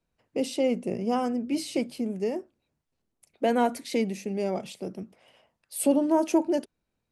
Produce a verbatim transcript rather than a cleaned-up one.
Ve şeydi yani bir şekilde ben artık şey düşünmeye başladım. Sorunlar çok net